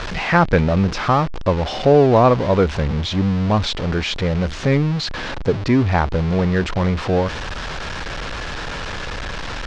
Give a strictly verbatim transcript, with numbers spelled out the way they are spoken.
It happened on the top of a whole lot of other things. You must understand the things that do happen when you're twenty-four.